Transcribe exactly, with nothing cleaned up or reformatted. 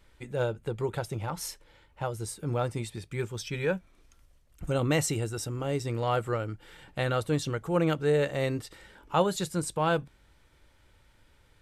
the the broadcasting house. House this in Wellington used to be this beautiful studio. Well, now Massey has this amazing live room, and I was doing some recording up there, and I was just inspired